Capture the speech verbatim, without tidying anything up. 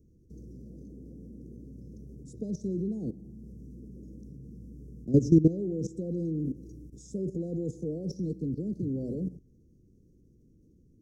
Especially tonight. As you know, we're studying safe levels for arsenic in drinking water.